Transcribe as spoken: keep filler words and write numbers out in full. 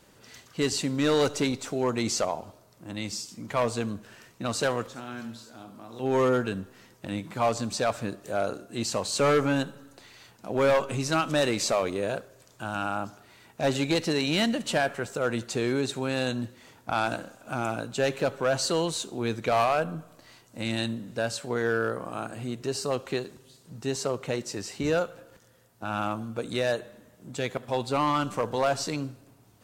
his humility toward Esau. And he's, he calls him, you know, several times, uh, my Lord, and, and he calls himself uh, Esau's servant. Uh, well, he's not met Esau yet. Uh, as you get to the end of chapter thirty-two is when uh, uh, Jacob wrestles with God, and that's where uh, he dislocate, dislocates his hip, um, but yet Jacob holds on for a blessing.